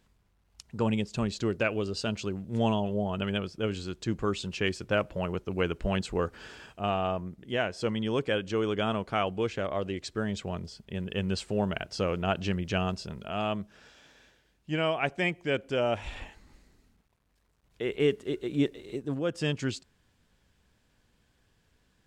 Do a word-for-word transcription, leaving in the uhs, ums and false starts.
going against Tony Stewart, that was essentially one-on-one. I mean, that was that was just a two-person chase at that point with the way the points were. Um, yeah, so, I mean, you look at it, Joey Logano, Kyle Busch are the experienced ones in, in this format, so not Jimmy Johnson. Um, you know, I think that uh, it, it, it, it, it what's interesting